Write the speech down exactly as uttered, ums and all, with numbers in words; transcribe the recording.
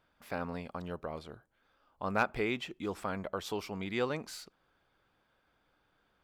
family on your browser. On that page, you'll find our social media links.